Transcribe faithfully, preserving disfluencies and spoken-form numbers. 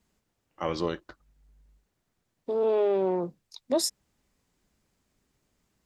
على ذوقك. مم. بص،